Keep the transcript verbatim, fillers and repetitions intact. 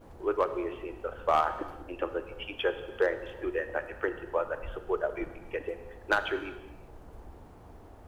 with what we've seen thus far in terms of the teachers preparing the students and the principals and the support that we've been getting. Naturally,